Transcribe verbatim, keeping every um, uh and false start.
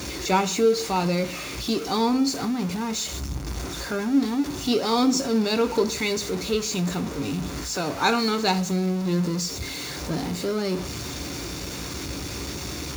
Joshua's father. He owns, oh my gosh, Corona. He owns a medical transportation company. So I don't know if that has anything to do with this, but I feel like